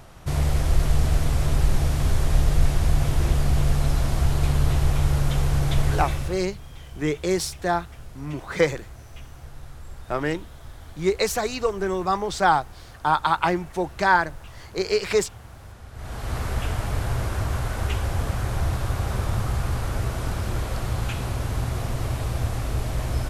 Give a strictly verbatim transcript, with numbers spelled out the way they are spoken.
La fe de esta mujer. Amén. Y es ahí donde nos vamos a, a, a enfocar. Eh, eh, Jesús